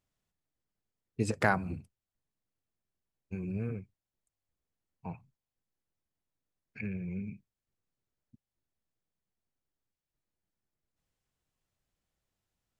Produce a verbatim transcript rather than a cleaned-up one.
กิจกรรมอืมอ๋ออืม